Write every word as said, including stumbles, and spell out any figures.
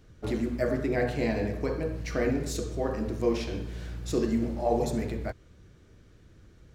Give you everything I can in equipment, training, support, and devotion so that you will always make it better.